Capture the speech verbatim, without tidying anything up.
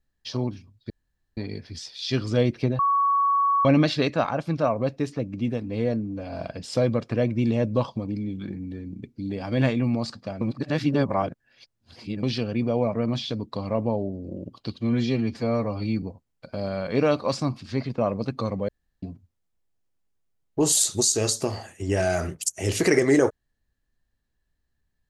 شغل في في الشيخ زايد كده. وانا ماشي لقيتها، عارف انت العربيات تسلا الجديده اللي هي ال- السايبر تراك دي، اللي هي الضخمه دي، اللي, اللي اللي عاملها ايلون ماسك بتاعنا ده، في ده برعاية. تكنولوجيا غريبه قوي، العربيه ماشيه بالكهرباء والتكنولوجيا اللي فيها رهيبه. آه ايه رايك اصلا في فكره العربيات الكهربائيه؟ بص بص يا اسطى، هي هي الفكره جميله